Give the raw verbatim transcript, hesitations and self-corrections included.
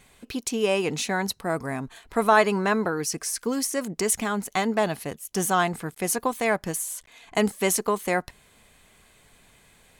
P T A insurance program, providing members exclusive discounts and benefits designed for physical therapists and physical therapists.